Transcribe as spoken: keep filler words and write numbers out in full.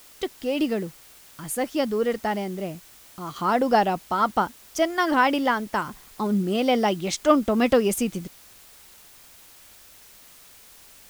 ಎಷ್ಟ್ ಕೇಡಿಗಳು, ಅಸಹ್ಯ ದೂರಿಡ್ತಾರೆ ಅಂದ್ರೆ ಆ ಹಾಡುಗಾರ ಪಾಪ ಚೆನ್ನಾಗ್ ಹಾಡಿಲ್ಲ ಅಂತ ಅವ್ನ್ ಮೇಲೆಲ್ಲ ಎಷ್ಟೊಂದ್ ಟೊಮೆಟೊ ಎಸೀತಿದ್ರು.